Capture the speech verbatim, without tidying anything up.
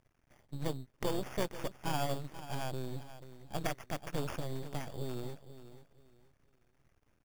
the basics of, um, of expectations that we